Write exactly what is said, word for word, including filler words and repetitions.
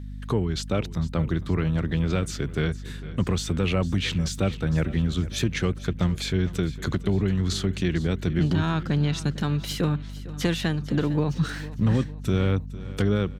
Пиковые старты, ну, там, говорит, уровень организации, это, ну, просто даже обычные старты они организуют все четко, там все это, какой-то уровень высокий, ребята бегут. Да, конечно, там все совершенно по-другому. Ну вот э, тогда